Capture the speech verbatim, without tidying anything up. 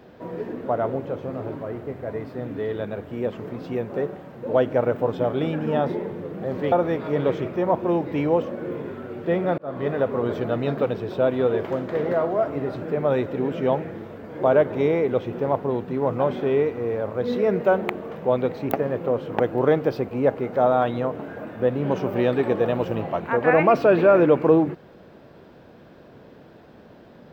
para muchas zonas del país que carecen de la energía suficiente o hay que reforzar líneas, en fin, de que en los sistemas productivos tengan también el aprovisionamiento necesario de fuentes de agua y de sistemas de distribución para que los sistemas productivos no se eh, resientan cuando existen estos recurrentes sequías que cada año venimos sufriendo y que tenemos un impacto. Pero más allá de lo productivo,